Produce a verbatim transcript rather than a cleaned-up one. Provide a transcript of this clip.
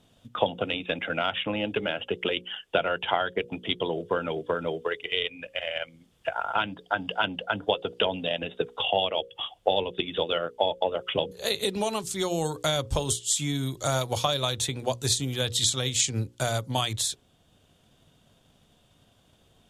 companies internationally and domestically that are targeting people over and over and over again. Um, And, and and and what they've done then is they've caught up all of these other uh, other clubs. In one of your uh, posts, you uh, were highlighting what this new legislation uh, might